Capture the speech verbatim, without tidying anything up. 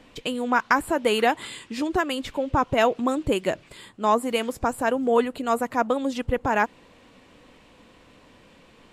em uma assadeira juntamente com papel manteiga. Nós iremos passar o molho que nós acabamos de preparar